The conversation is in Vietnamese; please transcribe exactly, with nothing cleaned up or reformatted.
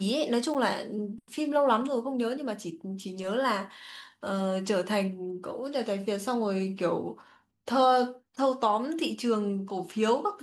Ý ấy. Nói chung là phim lâu lắm rồi không nhớ, nhưng mà chỉ chỉ nhớ là ờ, trở thành cậu trở thành Việt, xong rồi kiểu thơ thâu tóm thị trường cổ phiếu các